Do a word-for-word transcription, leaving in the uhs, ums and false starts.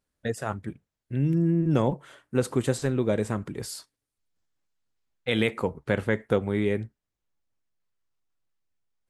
Es amplio. Mm, No, lo escuchas en lugares amplios. El eco, perfecto, muy bien.